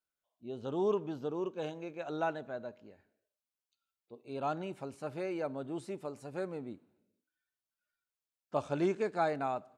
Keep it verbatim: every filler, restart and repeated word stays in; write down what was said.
یہ ضرور بالضرور کہیں گے کہ اللہ نے پیدا کیا ہے۔ تو ایرانی فلسفے یا مجوسی فلسفے میں بھی تخلیق کائنات